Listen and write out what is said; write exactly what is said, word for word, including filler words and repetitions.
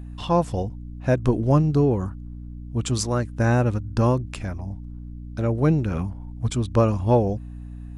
hovel had but one door, which was like that of a dog kennel, and a window, which was but a hole.